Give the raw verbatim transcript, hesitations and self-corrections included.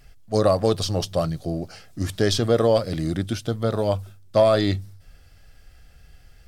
voidaan, voitaisiin nostaa niin kuin yhteisöveroa, eli yritysten veroa, tai